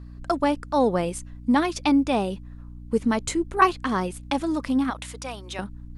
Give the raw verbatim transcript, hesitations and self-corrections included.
awake always, night and day, with my two bright eyes ever looking out for danger.